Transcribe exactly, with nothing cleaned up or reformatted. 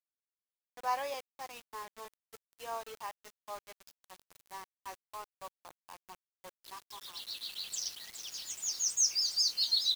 برای اکثر این مردم بسیاری هرگز قادر شکست دادن از آن را پاس‌فرمان خود نخواهند.